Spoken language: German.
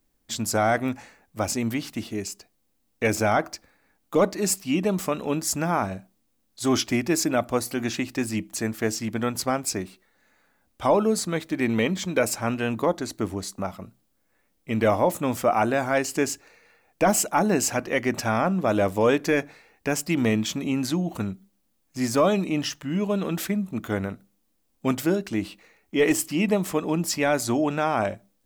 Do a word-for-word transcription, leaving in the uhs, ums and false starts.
Menschen sagen, was ihm wichtig ist. Er sagt, Gott ist jedem von uns nahe. So steht es in Apostelgeschichte siebzehn, Vers siebenundzwanzig. Paulus möchte den Menschen das Handeln Gottes bewusst machen. In der Hoffnung für alle heißt es, das alles hat er getan, weil er wollte, dass die Menschen ihn suchen. Sie sollen ihn spüren und finden können. Und wirklich, er ist jedem von uns ja so nahe.